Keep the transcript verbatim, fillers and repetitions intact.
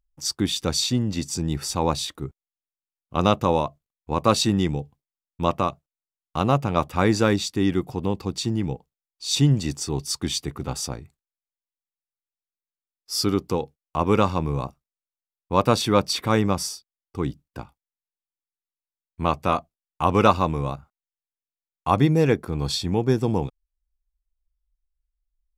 尽くした真実にふさわしく、あなたは私にも、またあなたが滞在しているこの土地にも真実を尽くしてください。するとアブラハムは、私は誓いますと言った。またアブラハムは、アビメレクのしもべどもが